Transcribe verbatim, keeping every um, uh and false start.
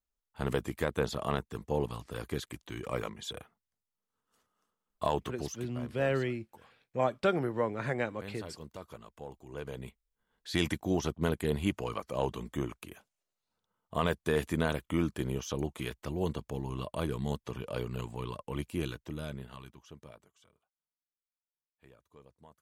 Hän veti kätensä Anetten polvelta ja keskittyi ajamiseen. Auto puski päin very, like, don't get me wrong, I hang out my kids. Pensaikon takana polku leveni, silti kuuset melkein hipoivat auton kylkiä. Anette ehti nähdä kyltin, jossa luki, että luontopoluilla ajo moottoriajoneuvoilla oli kielletty lääninhallituksen päätöksellä. He jatkoivat matkaa.